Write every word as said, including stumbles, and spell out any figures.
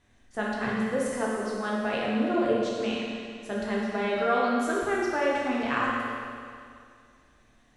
Sometimes this cup was won by a middle-aged man, sometimes by a girl, and sometimes by a trained athlete.